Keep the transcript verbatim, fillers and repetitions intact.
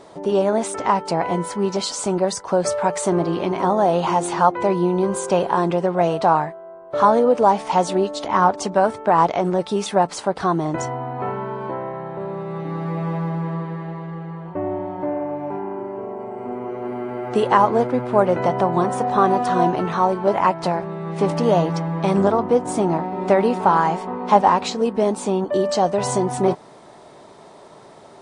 The A-list actor and Swedish singer's close proximity in L A has helped their union stay under the radar. Hollywood Life has reached out to both Brad and Lucky's reps for comment. The outlet reported that the Once Upon a Time in Hollywood actor, fifty-eight, and Little Bit singer, thirty-five, have actually been seeing each other since mid